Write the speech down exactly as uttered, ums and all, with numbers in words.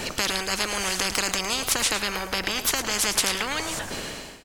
Pe rând avem unul de grădiniță și avem o bebiță de zece luni.